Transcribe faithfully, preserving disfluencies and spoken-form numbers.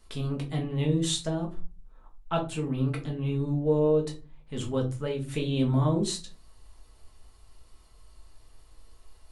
King a new step, uttering a new word is what they fear most.